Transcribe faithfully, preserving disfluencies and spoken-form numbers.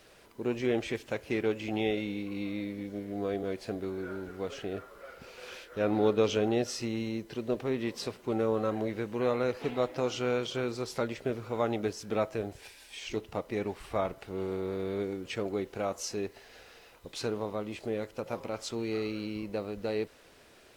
Urodziłem się w takiej rodzinie i moim ojcem był właśnie Jan Młodożeniec i trudno powiedzieć, co wpłynęło na mój wybór, ale chyba to, że, że zostaliśmy wychowani bez z bratem wśród papierów, farb, yy, ciągłej pracy. Obserwowaliśmy, jak tata pracuje i da, daje